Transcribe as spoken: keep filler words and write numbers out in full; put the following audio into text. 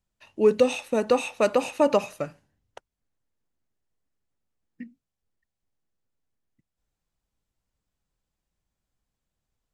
وتحفة تحفة تحفة تحفة.